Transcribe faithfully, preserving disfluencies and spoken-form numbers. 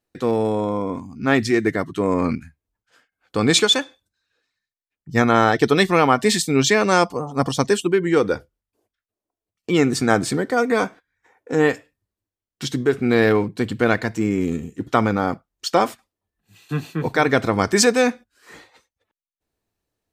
το Nine τζι έντεκα που τον, τον ίσιοσε για να, και τον έχει προγραμματίσει στην ουσία να, να προστατεύσει τον Baby Yoda. Γίνεται συνάντηση με κάργα, ε, τους την πέφτουν εκεί πέρα κάτι υπτάμενα staff, ο κάργα τραυματίζεται